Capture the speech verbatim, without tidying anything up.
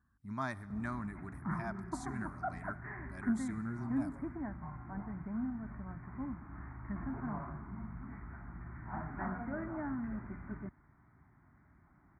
You might have known it would have happened sooner or later. Better sooner than never.